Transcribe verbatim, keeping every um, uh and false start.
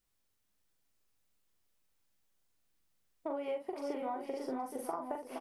Oui, effectivement, effectivement, c'est ça en fait.